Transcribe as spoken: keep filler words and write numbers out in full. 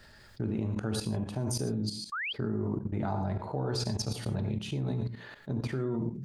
through the in-person intensives, through the online course, Ancestral Lineage Healing, and through